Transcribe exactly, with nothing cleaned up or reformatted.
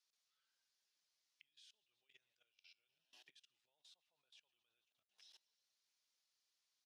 Ils sont de moyenne d'âge jeune et souvent sans formation de management.